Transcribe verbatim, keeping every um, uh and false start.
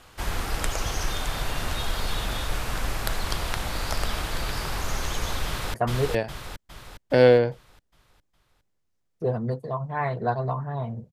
สำนึกเออเสือสำนึกร้องไห้แล้วก็ร้องไห้